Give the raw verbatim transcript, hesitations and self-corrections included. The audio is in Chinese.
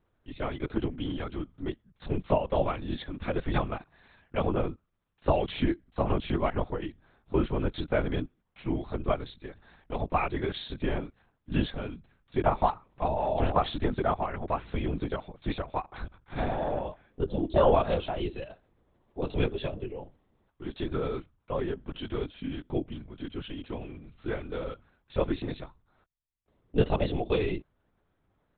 像一个特种兵一样，就每从早到晚日程排得非常满。然后呢，早去早上去晚上回，或者说呢只在那边住很短的时间，然后把这个时间日程最大化，哦，就是把时间最大化，然后把费用最小化最小化。哦，那这这样玩还有啥意思呀？我特别不喜欢这种。我觉得这个倒也不值得去诟病，我觉得就是一种自然的消费现象。那他为什么会